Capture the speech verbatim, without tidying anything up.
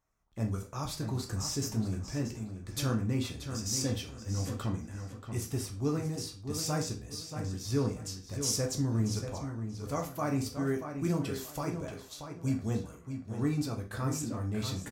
And with obstacles consistently impending, determination is essential in overcoming them. It's this willingness, decisiveness, and resilience that sets Marines apart. With our fighting spirit, we don't just fight battles, we win them. Marines are the constant our nation